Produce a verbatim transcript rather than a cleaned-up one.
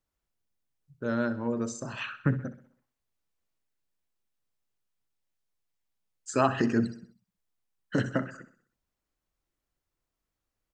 تمام، هو ده الصح. صح كده.